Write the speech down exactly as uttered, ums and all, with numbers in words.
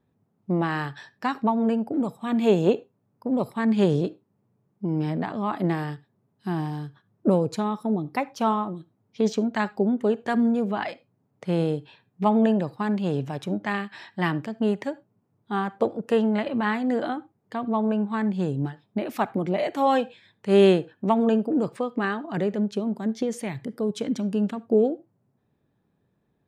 mà các vong linh cũng được hoan hỉ, cũng được hoan hỉ. Đã gọi là à, đồ cho không bằng cách cho. Khi chúng ta cúng với tâm như vậy thì vong linh được hoan hỉ, và chúng ta làm các nghi thức à, tụng kinh lễ bái nữa, các vong linh hoan hỉ. Mà lễ Phật một lễ thôi thì vong linh cũng được phước báo. Ở đây Tâm Chiếu Quán chia sẻ cái câu chuyện trong Kinh Pháp Cú.